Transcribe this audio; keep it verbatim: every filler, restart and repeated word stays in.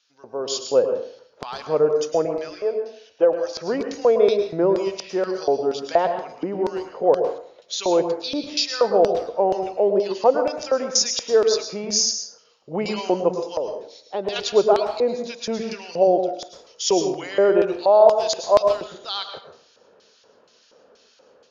reverse split. five hundred twenty million. There were three point eight million shareholders back when we were in court. So if each shareholder owned only one hundred thirty-six shares apiece, we own the float. And that's without institutional holders. So where did all this other stock